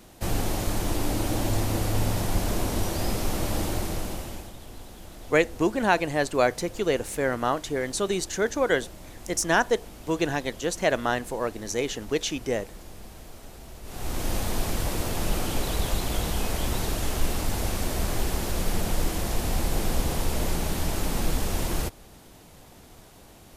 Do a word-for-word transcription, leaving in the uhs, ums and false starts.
Right, Bugenhagen has to articulate a fair amount here, and so these church orders, it's not that Bugenhagen just had a mind for organization, which he did.